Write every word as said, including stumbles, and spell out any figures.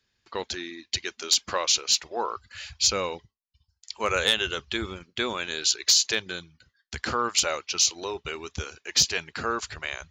difficulty to get this process to work. So what I ended up doing, doing is extending the curves out just a little bit with the extend curve command.